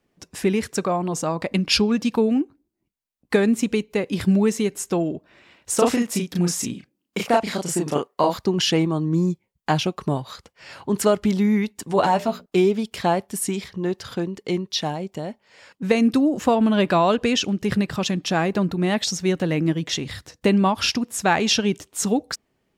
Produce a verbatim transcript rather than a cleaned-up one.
vielleicht sogar noch sagen, Entschuldigung, gehen Sie bitte, ich muss jetzt hier. So viel Zeit muss sein. Ich glaube, ich habe das im Fall, Achtung, Shame on me, auch schon gemacht. Und zwar bei Leuten, die einfach Ewigkeiten sich nicht entscheiden können. Wenn du vor einem Regal bist und dich nicht entscheiden kannst und du merkst, das wird eine längere Geschichte, dann machst du zwei Schritte zurück.